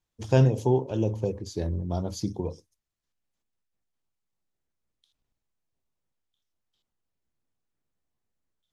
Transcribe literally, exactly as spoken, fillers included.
اتخانق فوق قال لك فاكس يعني مع نفسيكوا بقى.